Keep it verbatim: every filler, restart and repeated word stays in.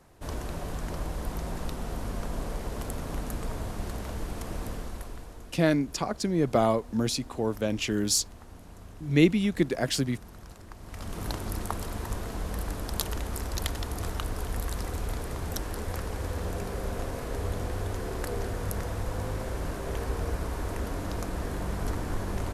Ken, talk to me about Mercy Corps Ventures. Maybe you could actually be...